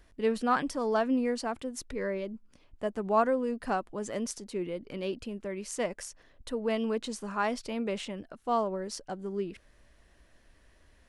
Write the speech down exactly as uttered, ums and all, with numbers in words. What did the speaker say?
but it was not until eleven years after this period that the Waterloo Cup was instituted in eighteen thirty-six, to win which is the highest ambition of followers of the Leaf.